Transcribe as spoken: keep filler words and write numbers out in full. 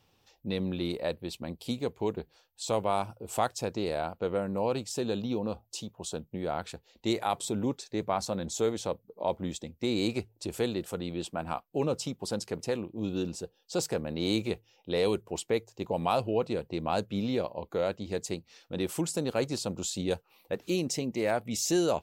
Nemlig, at hvis man kigger på det, så var fakta, det er, Bavarian Nordic sælger lige under ti procent nye aktier. Det er absolut, det er bare sådan en serviceoplysning. Det er ikke tilfældigt, fordi hvis man har under ti procent kapitaludvidelse, så skal man ikke lave et prospekt. Det går meget hurtigere, det er meget billigere at gøre de her ting. Men det er fuldstændig rigtigt, som du siger, at en ting det er, at vi sidder